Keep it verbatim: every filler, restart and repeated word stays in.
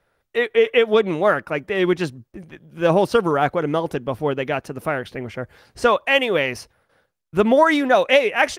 it, it, it wouldn't work. Like they would just, the whole server rack would have melted before they got to the fire extinguisher. So anyways, the more you know, hey, actually,